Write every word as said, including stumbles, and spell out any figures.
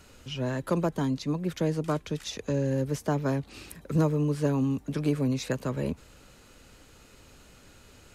że kombatanci mogli wczoraj zobaczyć wystawę w Nowym Muzeum drugiej wojny światowej.